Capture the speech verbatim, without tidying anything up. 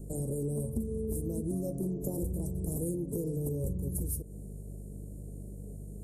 reloj y la vida pintar transparente el dolor.